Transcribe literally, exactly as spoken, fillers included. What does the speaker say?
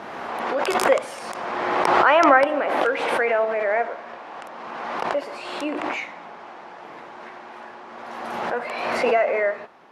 Look at this. I am riding my first freight elevator ever. This is huge. Okay, so you got your